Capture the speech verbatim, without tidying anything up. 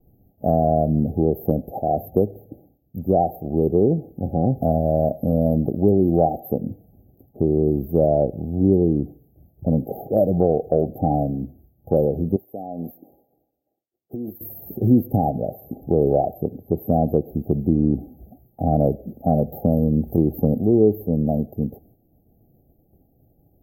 um, who are fantastic, Josh Ritter, uh-huh. uh, and Willie Watson, who is uh, really an incredible old-time player. He just sounds, he's, he's timeless, Willie Watson. It just sounds like he could be on a on a train through Saint Louis in nineteen